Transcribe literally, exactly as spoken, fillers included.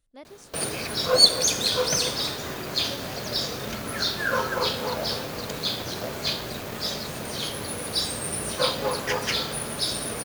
Let us